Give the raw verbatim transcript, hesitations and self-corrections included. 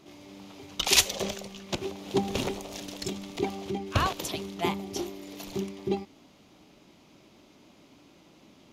I'll take that.